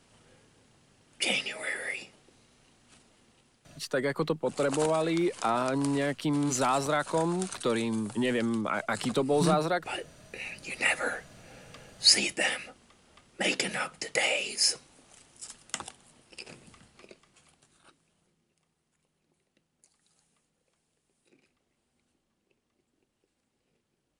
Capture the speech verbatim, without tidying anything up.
January. Tak ako to potrebovali a nejakým zázrakom, ktorým neviem, aký to bol zázrak. But you never see them making up the days.